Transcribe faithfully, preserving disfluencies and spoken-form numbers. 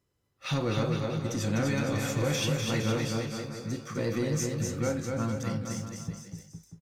However, it is an area of rushing rivers, deep ravines and rugged mountains.